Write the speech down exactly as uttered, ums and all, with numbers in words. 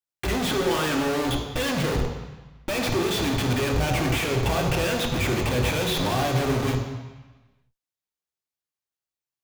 Is who I am old, Andrew. Thanks for listening to the Dan Patrick Show podcast. Be sure to catch us live every week.